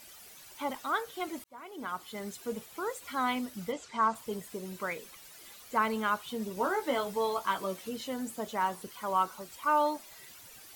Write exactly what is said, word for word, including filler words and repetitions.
had on-campus dining options for the first time this past Thanksgiving break. Dining options were available at locations such as the Kellogg Hotel,